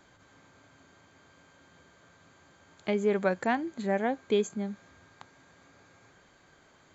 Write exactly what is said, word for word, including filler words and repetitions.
azerbaycan жара песня